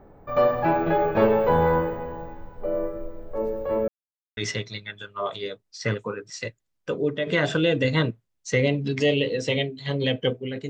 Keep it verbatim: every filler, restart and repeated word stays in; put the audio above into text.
Recycling এর জন্য ইয়ে সেল করে দিছে। তো ওটাকে আসলে দেখেন, সেকেন্ড যে সেকেন্ড হ্যান্ড ল্যাপটপ গুলা